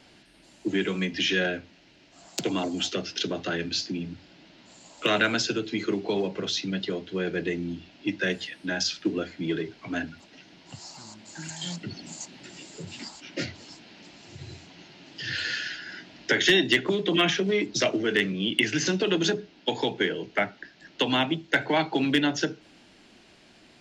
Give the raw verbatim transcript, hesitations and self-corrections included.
uvědomit, že to má zůstat třeba tajemstvím. Kládáme se do tvých rukou a prosíme tě o tvoje vedení i teď, dnes, v tuhle chvíli. Amen. Takže děkuji Tomášovi za uvedení. Jestli jsem to dobře pochopil, tak to má být taková kombinace